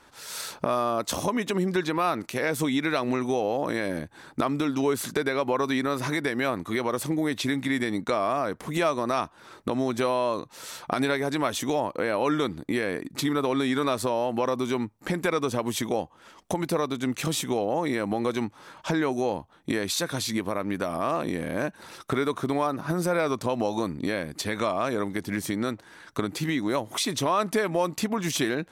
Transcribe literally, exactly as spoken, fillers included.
아, 처음이 좀 힘들지만 계속 이를 악물고, 예, 남들 누워있을 때 내가 뭐라도 일어나서 하게 되면 그게 바로 성공의 지름길이 되니까 포기하거나 너무 저 안일하게 하지 마시고, 예, 얼른, 예, 지금이라도 얼른 일어나서 뭐라도 좀 펜대라도 잡으시고 컴퓨터라도 좀 켜시고, 예, 뭔가 좀 하려고, 예, 시작하시기 바랍니다. 예, 그래도 그동안 한 살이라도 더 먹은, 예, 제가 여러분께 드릴 수 있는 그런 팁이고요. 혹시 저한테 뭔 팁을 주실